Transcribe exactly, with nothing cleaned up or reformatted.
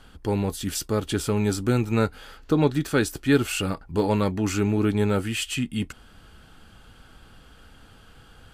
pomoc i wsparcie są niezbędne, to modlitwa jest pierwsza, bo ona burzy mury nienawiści i